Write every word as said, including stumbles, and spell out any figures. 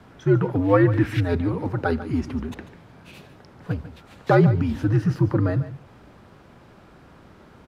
So you have to avoid this scenario of a type A student. Fine. Type B, so this is Superman.